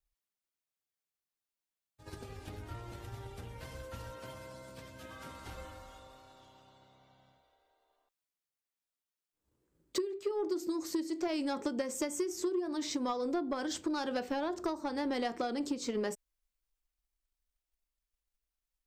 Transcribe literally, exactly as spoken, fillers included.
Türkiyə ordusunun xüsusi təyinatlı dəstəsi Suriyanın şimalında Barış Pınarı və Fərat Qalxanı əməliyyatlarının keçirilməsi